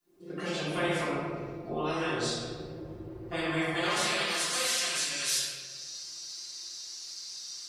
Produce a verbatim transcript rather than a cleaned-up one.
The Christian faith on all levels. And we've been asking these questions